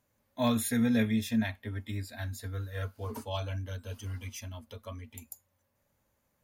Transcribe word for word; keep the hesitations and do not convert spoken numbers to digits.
All civil aviation activities and civil airport fall under the jurisdiction of the committee.